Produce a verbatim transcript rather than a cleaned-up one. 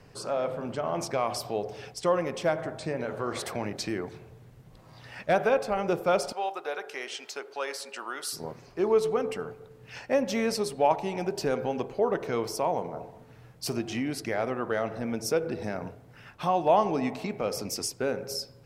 Uh, from John's Gospel, starting at chapter ten at verse twenty-two. At that time, the festival of the dedication took place in Jerusalem. It was winter, and Jesus was walking in the temple in the portico of Solomon. So the Jews gathered around him and said to him, "How long will you keep us in suspense?